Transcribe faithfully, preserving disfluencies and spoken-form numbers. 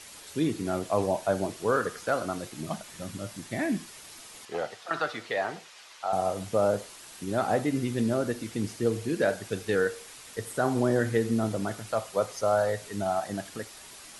sweet, you know, I want, I want Word, Excel, and I'm like, no, I don't know if you can. Yeah. It turns out you can, uh, but you know, I didn't even know that you can still do that because there, it's somewhere hidden on the Microsoft website in a in a click